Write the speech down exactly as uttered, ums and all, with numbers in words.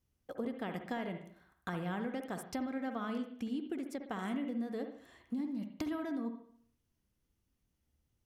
ഒരു കടക്കാരൻ അയാളുടെ കസ്റ്റമറുടെ വായിൽ തീ പിടിച്ച പാൻ ഇടുന്നത് ഞാൻ ഞെട്ടലോടെ നോക്കി.